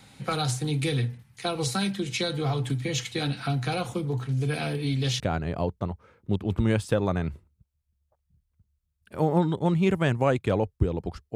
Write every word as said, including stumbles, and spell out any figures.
پاراستنی گەلێ کاربستانی Turkia du hautu pêşkirtiyan Ankara xwe bo kirdirari leskään ei auttanut, mutta mut myös sellainen on, on hirveän vaikea loppujen lopuksi